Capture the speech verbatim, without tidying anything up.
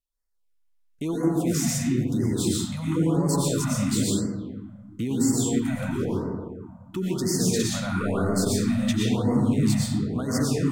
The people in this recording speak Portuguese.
Eu confessei, Deus, eu não posso fazer isso. Eu sou pecador. Tu me disseste para orar semelhante a mim mesmo, mas eu